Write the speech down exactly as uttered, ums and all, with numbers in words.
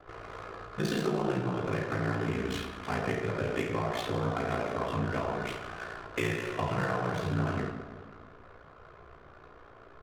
This is the one that I primarily use. I picked it up at a big box store. I got it for one hundred dollars. If one hundred dollars is not your